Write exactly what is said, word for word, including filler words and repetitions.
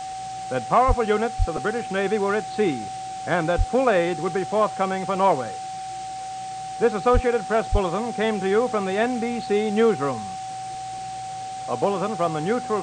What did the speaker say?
that powerful units of the British Navy were at sea, and that full aid would be forthcoming for Norway. This Associated Press bulletin came to you from the N B C newsroom. A bulletin from the neutral